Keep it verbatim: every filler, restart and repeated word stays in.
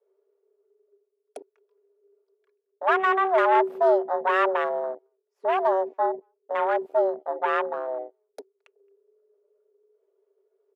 Nananom na wɔtee Nguama no. Swedenfo na wɔtee Nguama no.